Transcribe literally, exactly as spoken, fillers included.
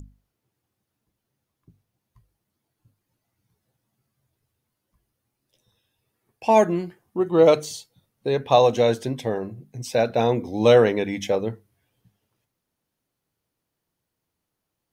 Pardon, regrets. They apologized in turn and sat down glaring at each other.